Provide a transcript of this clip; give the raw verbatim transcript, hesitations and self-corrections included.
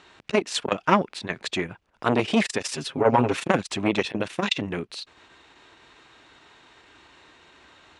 Plates were out next year, and the Heath sisters were among the first to read it in the fashion notes.